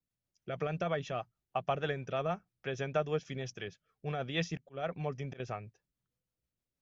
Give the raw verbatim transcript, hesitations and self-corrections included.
La planta baixa, a part de l'entrada, presenta dues finestres, una d'elles circular molt interessant.